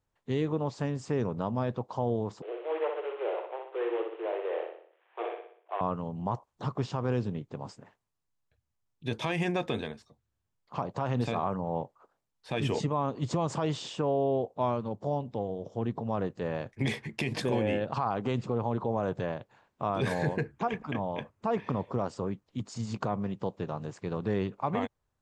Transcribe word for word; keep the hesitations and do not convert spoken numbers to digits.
英語の先生の名前と顔を思い出せるぐらい、本当英語嫌いで、あの、全く喋れずに行ってますね。じゃあ大変だったんじゃないですか。はい、大変でした。あの、最初。一番、一番最初、あの、ポンと放り込まれて、現地校に。はい、現地校に放り込まれて、あの、体育の、体育のクラスをいちじかんめに取ってたんですけど、で、アメリカ